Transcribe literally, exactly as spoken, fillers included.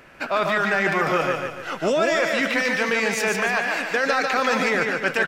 of your neighborhood? What if you came to me and said, Matt, they're not coming here, but they're